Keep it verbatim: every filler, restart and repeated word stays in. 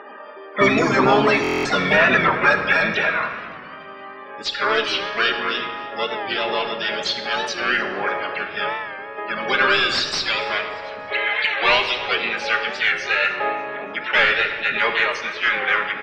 Who knew him only as the man in the red bandana. His courage, bravery, led the P L L to name its humanitarian award after him. And the winner is Scott Franklin. Well, just put in the circumstance that you pray that, that nobody else in this room would ever be